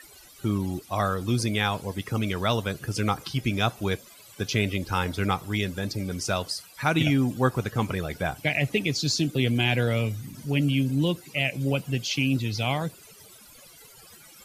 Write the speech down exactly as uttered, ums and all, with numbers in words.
who are losing out or becoming irrelevant because they're not keeping up with the changing times. They're not reinventing themselves. How do yeah. you work with a company like that? I think it's just simply a matter of when you look at what the changes are,